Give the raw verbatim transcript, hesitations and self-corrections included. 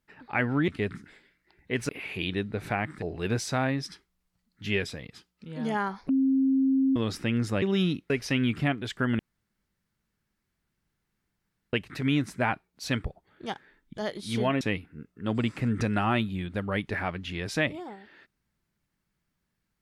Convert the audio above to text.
I read it. It's hated the fact that politicized G S As. Yeah. yeah. Those things like really like saying you can't discriminate. Like to me, it's that simple. Yeah. That you should... want to say nobody can deny you the right to have a G S A. Yeah.